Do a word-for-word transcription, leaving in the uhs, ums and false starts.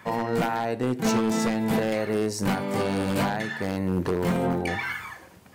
Don't lie to chase and there is nothing I can do.